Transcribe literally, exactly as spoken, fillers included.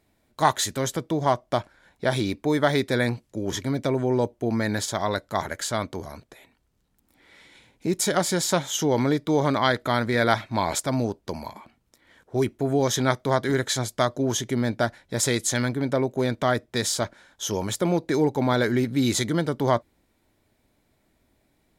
kaksitoistatuhatta ja hiipui vähitellen kuusikymmentäluvun loppuun mennessä alle kahdeksantuhatta. Itse asiassa Suomi oli tuohon aikaan vielä maasta muuttomaa. Huippuvuosina tuhatyhdeksänsataakuusikymmentä- ja seitsemänkymmentälukujen taitteessa Suomesta muutti ulkomaille yli viisikymmentätuhatta.